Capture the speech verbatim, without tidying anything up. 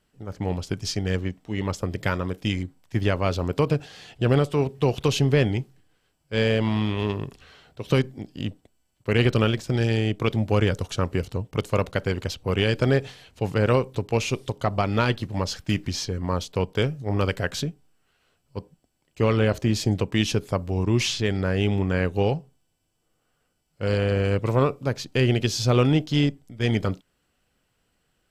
να θυμόμαστε τι συνέβη, που ήμασταν, τι κάναμε, τι, τι διαβάζαμε τότε. Για μένα το, το οκτώ συμβαίνει. Ε, το οκτώ, η, η πορεία για τον Αλέξη ήταν η πρώτη μου πορεία, το έχω ξαναπεί αυτό. Πρώτη φορά που κατέβηκα σε πορεία. Ήταν φοβερό το πόσο το καμπανάκι που μας χτύπησε εμάς τότε, ήμουν δεκαέξι, και όλη αυτή η συνειδητοποίηση ότι θα μπορούσε να ήμουν εγώ. Ε, προφανώς, εντάξει, έγινε και στη Θεσσαλονίκη, δεν ήταν